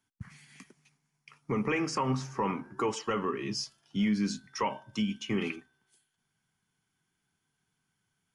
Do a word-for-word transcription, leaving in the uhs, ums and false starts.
When playing songs from "Ghost Reveries", he uses drop D tuning.